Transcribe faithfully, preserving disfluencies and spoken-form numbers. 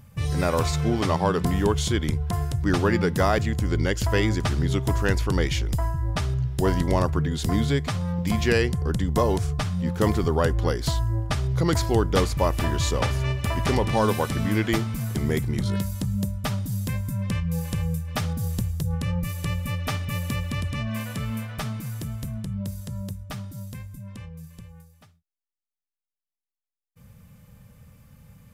And at our school in the heart of New York City, we are ready to guide you through the next phase of your musical transformation. Whether you want to produce music, D J, or do both, you've come to the right place. Come explore Dubspot for yourself, become a part of our community, and make music.